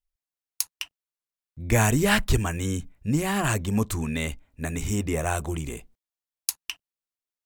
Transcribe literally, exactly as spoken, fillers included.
Ngari ya Kĩmani nĩ ya rangi mũtune na nĩ hĩndĩ aragũrire.